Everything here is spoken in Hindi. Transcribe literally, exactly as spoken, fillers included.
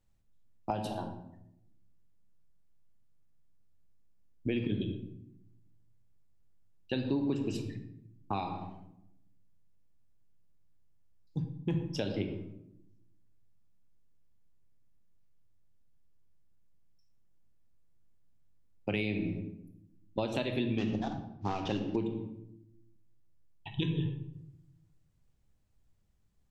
अच्छा। बिल्कुल बिल्कुल। चल तू कुछ पूछ। हाँ। चल ठीक है। प्रेम। बहुत सारी फिल्म में थे ना। हाँ चल पूछ।